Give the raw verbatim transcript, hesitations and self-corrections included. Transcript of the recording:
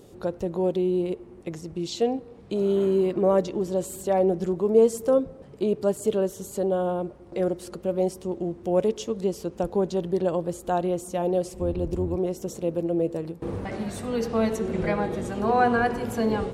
U kategoriji Exhibition i mlađi uzrast sjajno drugo mjesto i plasirale su se na Europsko prvenstvo u Poreču gdje su također bile ove starije sjajne osvojile drugo mjesto, srebrnu medalju. I Šulo i Spomenut se pripremate za nova natjecanja?